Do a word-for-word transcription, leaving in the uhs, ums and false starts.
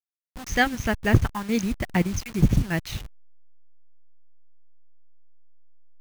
conserve sa place en élite à l'issue des six matchs.